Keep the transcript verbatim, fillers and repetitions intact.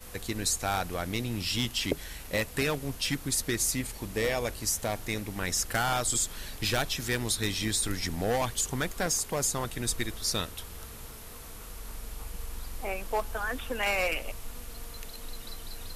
aqui no estado, a meningite, é, tem algum tipo específico dela que está tendo mais casos? Já tivemos registros de mortes? Como é que está a situação aqui no Espírito Santo? É importante, né,